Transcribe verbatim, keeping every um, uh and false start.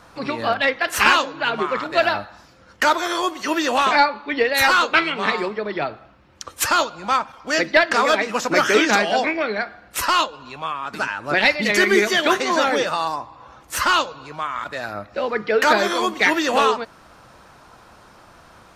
Cô chú ở đây tất cả cũng nào được cô chú hết á. Cảm ơn có có bị hoa. Sao? Quý vị đây không? Bắn hai vụ cho bây giờ. Sao nhỉ mà? Mày chết rồi mày. Mày chỉ thời tao bắn rồi hả? Sao nhỉ mà? Mày thấy cái này là gì không? Đúng rồi. Sao nhỉ mà? Tôi bên chữ thời con cạp.